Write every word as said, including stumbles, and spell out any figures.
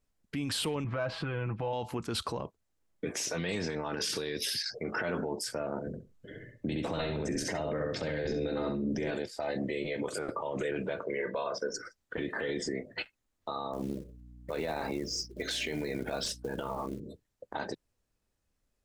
being so invested and involved with this club? It's amazing, honestly. It's incredible to uh, be playing with these caliber of players, and then on the other side, being able to call David Beckham your boss. It's pretty crazy. Um, but yeah, he's extremely invested um, at the